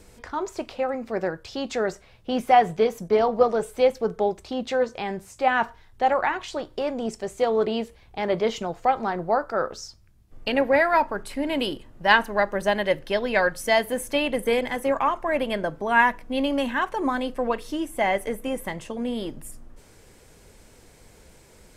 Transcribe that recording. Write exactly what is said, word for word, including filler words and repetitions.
When it comes to caring for their teachers, he says this bill will assist with both teachers and staff that are actually in these facilities and additional frontline workers. In a rare opportunity, that's what Representative Gilliard says the state is in, as they're operating in the black, meaning they have the money for what he says is the essential needs.